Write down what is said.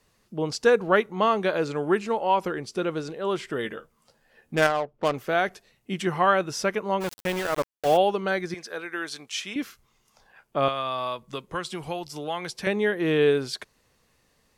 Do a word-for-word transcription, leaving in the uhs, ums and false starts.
will instead write manga as an original author instead of as an illustrator. Now, fun fact, Ichihara had the second longest tenure out of all the magazine's editors-in-chief. Uh, the person who holds the longest tenure is